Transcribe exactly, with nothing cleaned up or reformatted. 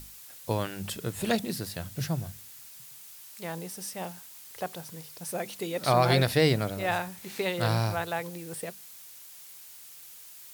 Und äh, vielleicht ist es ja. Wir schauen mal. Ja, nächstes Jahr klappt das nicht. Das sage ich dir jetzt schon oh, mal. Wegen der Ferien oder was? Ja, die Ferien ah. lagen dieses Jahr